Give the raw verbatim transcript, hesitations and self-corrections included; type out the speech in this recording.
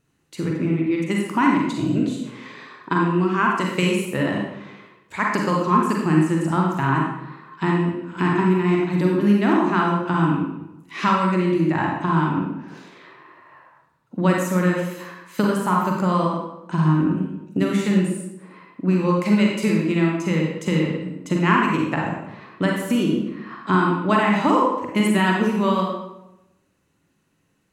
two or three hundred years is climate change. Um, we'll have to face the practical consequences of that. And I, I mean, I, I don't really know how um, how we're going to do that. Um, what sort of philosophical um, notions we will commit to, you know, to to to navigate that. Let's see. Um, what I hope is that we will